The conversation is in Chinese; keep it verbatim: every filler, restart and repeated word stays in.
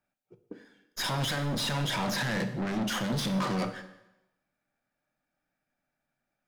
苍山香茶菜为唇形科